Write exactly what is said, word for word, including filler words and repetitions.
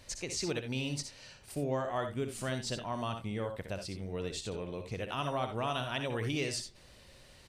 Let's get see what it means for our good friends in Armonk, New York, if that's even where they still are located. Anurag Rana, I know where he is.